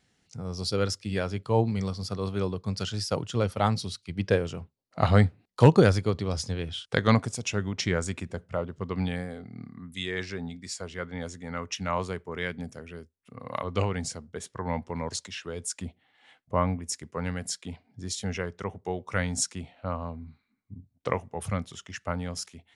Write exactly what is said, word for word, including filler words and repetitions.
zo severských jazykov. Minule som sa dozvedel dokonca, že si sa učil aj francúzsky. Vítaj, Jožo. Ahoj. Koľko jazykov ty vlastne vieš? Tak ono, keď sa človek učí jazyky, tak pravdepodobne vie, že nikdy sa žiaden jazyk nenaučí naozaj poriadne, takže, ale dohovorím sa bez problémov po norsky, švédsky, po anglicky, po nemecky. Zistím, že aj trochu po ukrajinsky, um, trochu po francúzsky, španielsky.